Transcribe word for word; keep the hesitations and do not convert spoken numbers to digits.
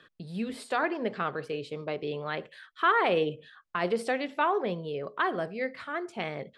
you starting the conversation by being like, hi, I just started following you. I love your content.